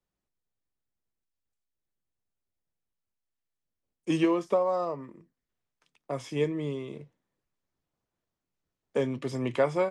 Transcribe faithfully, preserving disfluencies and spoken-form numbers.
Y yo estaba, mm, así en mi en, pues, en mi casa